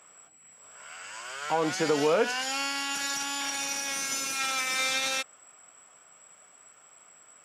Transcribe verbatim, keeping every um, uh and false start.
onto the wood.